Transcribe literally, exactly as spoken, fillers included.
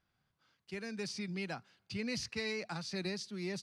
Quieren decir, mira, tienes que hacer esto y esto